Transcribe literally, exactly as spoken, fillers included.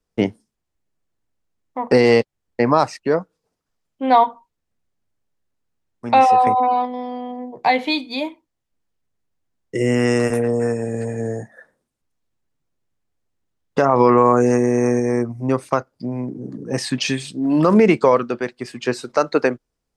Sì. Ok. E, è maschio? No. Quindi sei femmina. Ehm, hai figli? E... Cavolo, eh, ne ho fatti... è successo... Non mi ricordo perché è successo tanto tempo.